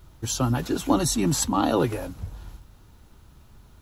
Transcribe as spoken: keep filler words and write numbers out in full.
Your son, I just want to see him smile again.